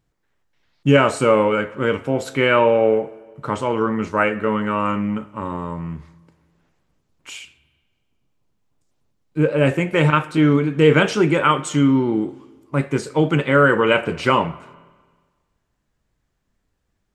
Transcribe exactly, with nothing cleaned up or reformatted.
Yeah, so like we had a full scale across all the room was right going on. Um, I think they have to, they eventually get out to like this open area where they have to jump.